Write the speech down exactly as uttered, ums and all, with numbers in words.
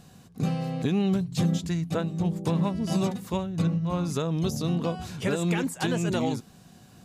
In München steht ein Hochbauhaus, noch Freuden, Häuser müssen raus. Ich habe das ganz anders in Erinnerung.